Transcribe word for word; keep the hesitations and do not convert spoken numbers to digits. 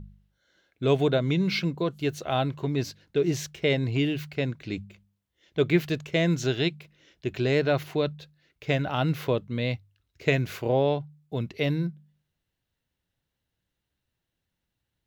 Lo, wo der Menschengott jetzt ankommen ist, da ist kein Hilf, kein Klick. Da giftet kein Zurück, de Kleider fort, kein Antwort mehr, kein Froh und En.